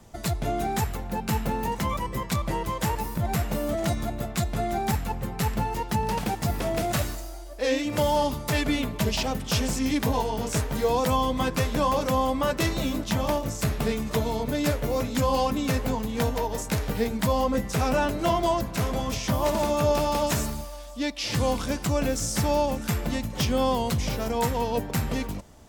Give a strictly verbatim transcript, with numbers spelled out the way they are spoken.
ای ماه ببین که شب چه زیباست، یار آمده یار آمده اینجاست. هنگامه عریانی دنیاست، هنگام ترنم و تماشاست. یک شاخه گل سرخ، یک جام شراب، یک